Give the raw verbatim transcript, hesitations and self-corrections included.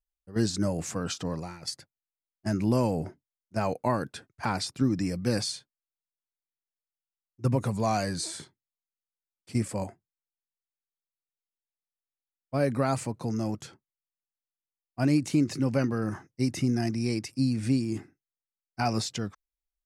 There is no first or last. And lo, thou art passed through the abyss. The Book of Lies, Kifo. Biographical note. On eighteenth November eighteen ninety-eight, E V, Alistair